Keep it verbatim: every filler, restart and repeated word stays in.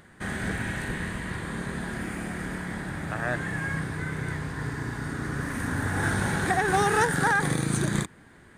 Tahan. Lurus lah.